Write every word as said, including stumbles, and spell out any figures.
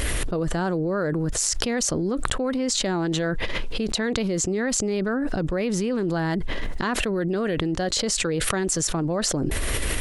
But without a word, with scarce a look toward his challenger, he turned to his nearest neighbor, a brave Zealand lad, afterward noted in Dutch history Francis van Borselen.